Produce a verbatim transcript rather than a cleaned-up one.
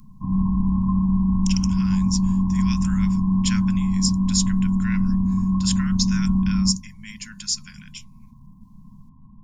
John Hines, the author of Japanese Descriptive Grammar, describes that as a major disadvantage.